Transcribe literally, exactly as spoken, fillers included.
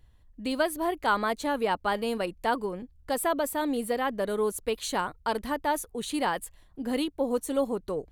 दिवसभर कामाच्या व्यापाने वैतागून कसाबसा मी जरा दररोजपेक्षा अर्धा तास उशिराच घरी पोहोचलो होतो.